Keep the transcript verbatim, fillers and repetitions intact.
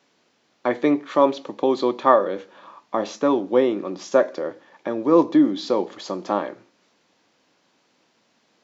I think Trump's proposed tariffs are still weighing on the sector and will do so for some time.